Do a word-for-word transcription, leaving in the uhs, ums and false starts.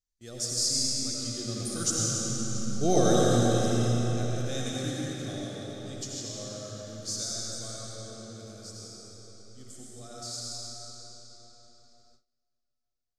the L C C like you did on the first one, or you can have the band and creepy color, Nature's Art, sapphire, that has the beautiful glass